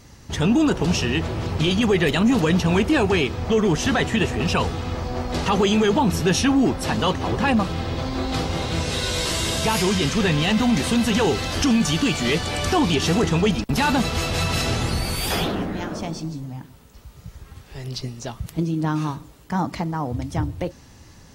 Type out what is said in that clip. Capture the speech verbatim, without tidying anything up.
成功的同时，也意味着杨俊文成为第二位落入失败区的选手。他会因为忘词的失误惨遭淘汰吗？压轴演出的倪安东与孙自佑终极对决，到底谁会成为赢家呢？怎么样？现在心情怎么样？很紧张，很紧张哈、哦。刚好看到我们这样背。